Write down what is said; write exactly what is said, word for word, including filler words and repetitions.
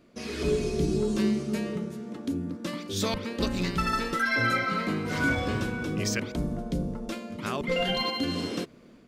So looking at he said how